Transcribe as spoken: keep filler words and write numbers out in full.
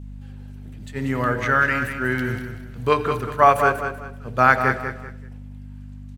We continue our journey through the book of the prophet Habakkuk.